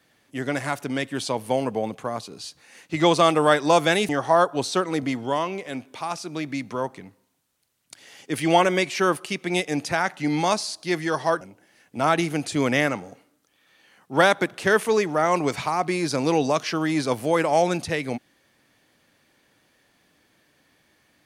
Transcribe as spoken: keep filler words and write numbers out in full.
You're going to have to make yourself vulnerable in the process. He goes on to write, love anything. Your heart will certainly be wrung and possibly be broken. If you want to make sure of keeping it intact, you must give your heart, not even to an animal. Wrap it carefully round with hobbies and little luxuries. Avoid all entanglement.